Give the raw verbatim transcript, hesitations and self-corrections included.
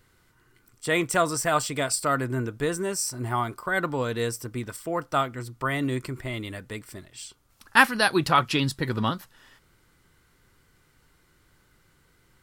Jane tells us how she got started in the business and how incredible it is to be the fourth Doctor's brand new companion at Big Finish. After that, we talk Jane's Pick of the Month.